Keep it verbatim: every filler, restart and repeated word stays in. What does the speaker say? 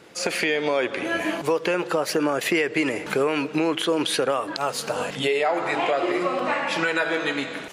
Să fie mai bine. Votăm ca să mai fie bine, că mulți om sărac, asta e. Ei au din toate și noi n-avem nimic.